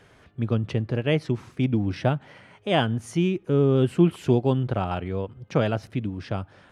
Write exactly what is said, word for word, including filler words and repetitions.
Mi concentrerei su fiducia e anzi eh, sul suo contrario, cioè la sfiducia.